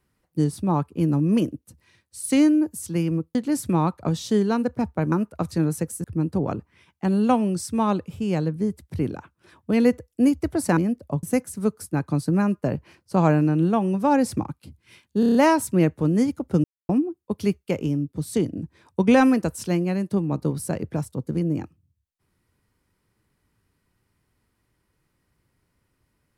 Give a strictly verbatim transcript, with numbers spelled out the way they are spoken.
ny smak inom mint. Syn, slim, tydlig smak av kylande pepparmint av trehundrasextio mentol. En långsmal helvit prilla. Och enligt nittio procent och sex vuxna konsumenter så har den en långvarig smak. Läs mer på niko punkt com och klicka in på syn. Och glöm inte att slänga din tomma dosa i plaståtervinningen.